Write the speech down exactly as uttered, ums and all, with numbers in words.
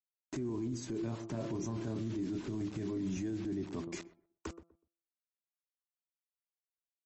théorie se heurta aux interdits des autorités religieuses de l'époque.